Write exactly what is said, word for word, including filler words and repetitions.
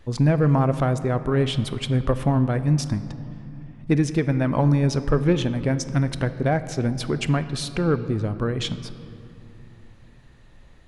never modifies the operations which they perform by instinct. It is given them only as a provision against unexpected accidents which might disturb these operations.